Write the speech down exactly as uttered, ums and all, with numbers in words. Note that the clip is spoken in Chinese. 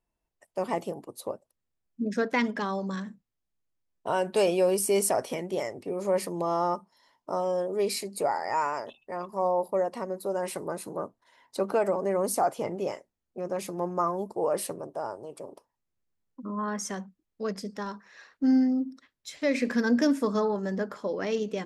都还挺不错的。你说蛋糕吗？嗯，对，有一些小甜点，比如说什么，嗯，瑞士卷儿呀，然后或者他们做的什么什么，就各种那种小甜点，有的什么芒果什么的那种的。哦，小，我知道，嗯，确实可能更符合我们的口味一点